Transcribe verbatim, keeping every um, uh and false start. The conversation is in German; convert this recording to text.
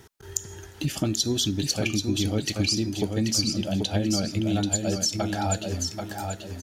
Die Franzosen bezeichneten die heutigen sieben Provinzen und einen Teil Neuenglands als Arkadien.